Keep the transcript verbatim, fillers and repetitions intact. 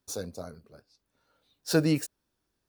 same time and place. So the